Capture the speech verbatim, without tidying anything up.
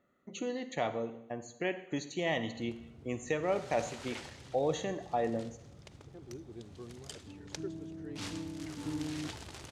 eventually traveled and spread Christianity in several Pacific Ocean islands. I can't believe we didn't burn you out this year's Christmas tree.